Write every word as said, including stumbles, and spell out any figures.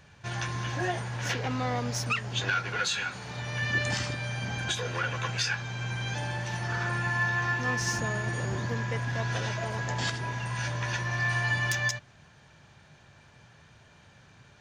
Si Amara mismo. Sinabi ko na sa'yo. Gusto ko muna mapag-isa. Nasa, gumpit ka pala para ka.